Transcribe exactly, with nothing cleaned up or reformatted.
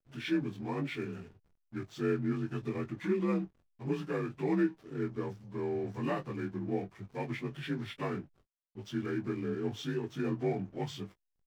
תשעים בזמן שיוצא Music has the Right to Children, המוזיקה האלקטרונית בהובלת הלייבל וורפ, שכבר בשנת תשעים ושתיים הוציא לייבל, הוציא אלבום, אוסף,